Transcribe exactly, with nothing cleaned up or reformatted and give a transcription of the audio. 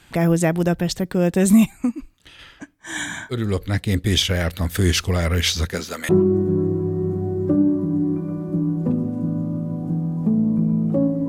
kell hozzá Budapestre költözni. Örülök neki, én Pécsre jártam főiskolára, és ez a kezdemény.